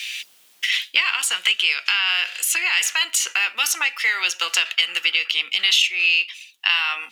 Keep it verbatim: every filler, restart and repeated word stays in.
Yeah, awesome. Thank you. Uh, so yeah, I spent uh, most of my career was built up in the video game industry. Um,